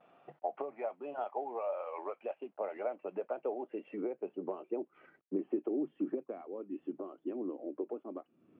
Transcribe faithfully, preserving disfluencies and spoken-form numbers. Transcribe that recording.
On peut regarder encore euh, replacer le programme. Ça dépend trop de ses sujets de subventions. Mais c'est trop sujet à avoir des subventions. Là. On ne peut pas s'embarquer.